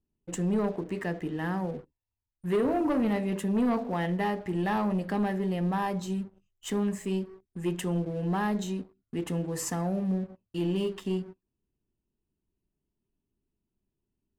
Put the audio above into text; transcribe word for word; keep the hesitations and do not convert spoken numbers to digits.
tumiwa kupika pilau. Viungo vinavyotumiwa kuandaa pilau ni kama vile maji, chumvi, vitunguu maji, vitunguu saumu, iliki.